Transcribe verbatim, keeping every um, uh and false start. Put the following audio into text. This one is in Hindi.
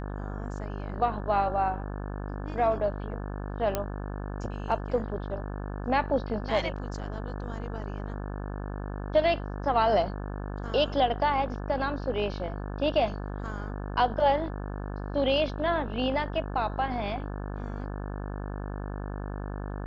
हाँ सही है। वाह वाह वाह, प्राउड ऑफ यू। चलो अब ठीक तुम है। पूछो। मैं पूछती हूँ, मैंने सॉरी। पूछा था, अब तो तुम्हारी बारी है ना। चलो एक सवाल है। एक हाँ। लड़का है जिसका नाम सुरेश है, ठीक है। ठीक। हाँ। अगर सुरेश ना रीना के पापा हैं, हम्म।